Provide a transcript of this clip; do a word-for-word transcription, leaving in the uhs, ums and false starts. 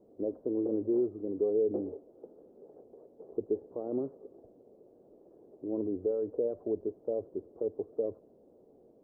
Next thing we're going to do is we're going to go ahead and put this primer. You want to be very careful with this stuff. This purple stuff